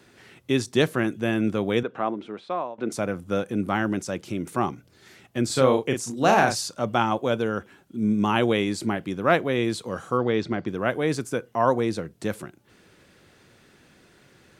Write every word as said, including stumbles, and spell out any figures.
is different than the way that problems were solved inside of the environments I came from. And so, so it's less about whether my ways might be the right ways or her ways might be the right ways. It's that our ways are different.